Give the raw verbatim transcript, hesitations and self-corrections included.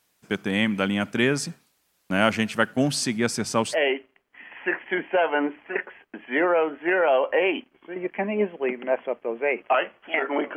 P T M da linha treze, né, a gente vai conseguir acessar os... eight six two seven six zero zero eight. So you can easily mess up those eight. I certainly could.